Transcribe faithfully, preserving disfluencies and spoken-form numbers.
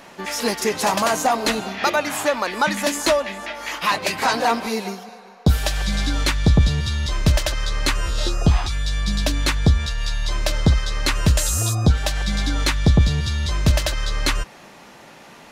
Silete tamaa za mwili. Baba lisema nimalize soli hadi kanda mbili.